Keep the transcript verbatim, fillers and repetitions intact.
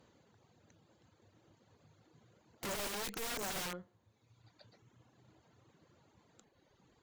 Твои глаза.